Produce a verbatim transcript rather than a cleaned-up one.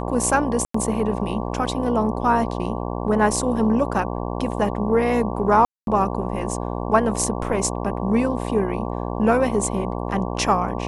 was some distance ahead of me, trotting along quietly, when I saw him look up, give that rare growl bark of his, one of suppressed but real fury, lower his head, and charge.